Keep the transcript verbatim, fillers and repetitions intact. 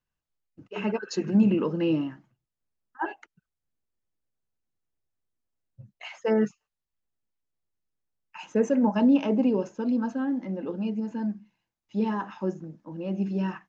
في حاجة بتشدني للأغنية يعني. إحساس إحساس المغني قادر يوصل لي مثلا إن الأغنية دي مثلا فيها حزن، الأغنية دي فيها